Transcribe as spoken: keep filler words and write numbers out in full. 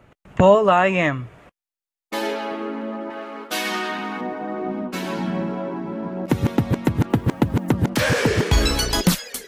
Paul I am.